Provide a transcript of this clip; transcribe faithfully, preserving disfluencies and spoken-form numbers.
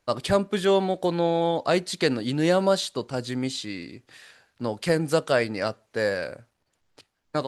なんかキャンプ場もこの愛知県の犬山市と多治見市の県境にあって、